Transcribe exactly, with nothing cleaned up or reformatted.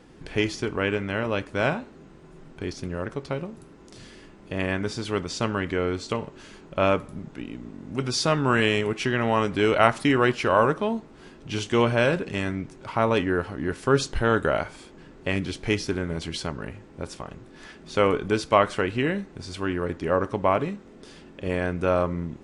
paste it right in there like that. Paste in your article title. And this is where the summary goes. Don't uh, be, with the summary, what you're going to want to do after you write your article, just go ahead and highlight your your first paragraph and just paste it in as your summary. That's fine. So this box right here, this is where you write the article body, and um,